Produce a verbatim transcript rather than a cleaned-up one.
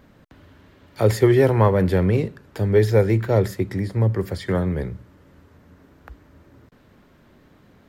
El seu germà Benjamí també es dedica al ciclisme professionalment.